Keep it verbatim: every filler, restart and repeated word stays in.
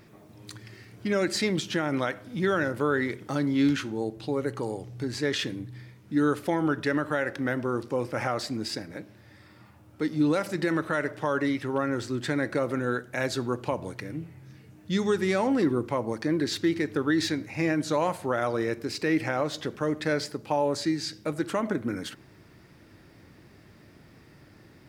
You know, it seems, John, like you're in a very unusual political position. You're a former Democratic member of both the House and the Senate, but you left the Democratic Party to run as lieutenant governor as a Republican. You were the only Republican to speak at the recent hands-off rally at the State House to protest the policies of the Trump administration.